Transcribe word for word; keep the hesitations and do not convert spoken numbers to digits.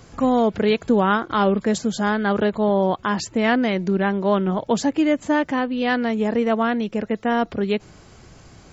proiektua aurkeztu zen aurreko astean Durangon. Osakidetzak abian jarri dauan ikerketa proiektu